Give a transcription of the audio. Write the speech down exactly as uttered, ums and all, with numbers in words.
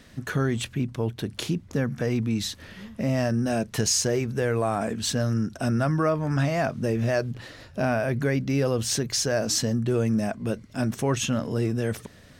encourage people to keep their babies and uh, to save their lives. And a number of them have. They've had uh, a great deal of success in doing that. But unfortunately, they're